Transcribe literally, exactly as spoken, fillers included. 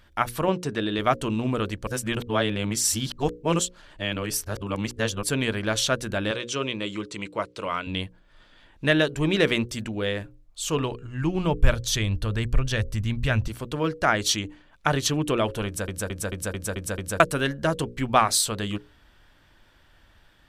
A fronte dell'elevato numero di proteste virtuali e psicobonus, hanno stato le situazioni rilasciate dalle regioni negli ultimi quattro anni. Nel duemilaventidue solo l'uno per cento dei progetti di impianti fotovoltaici ha ricevuto l'autorizzazione. Si tratta del dato più basso degli ultimi